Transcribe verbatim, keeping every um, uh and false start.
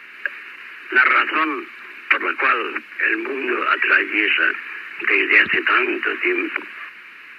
La razón por la cual el mundo atraviesa desde hace tanto tiempo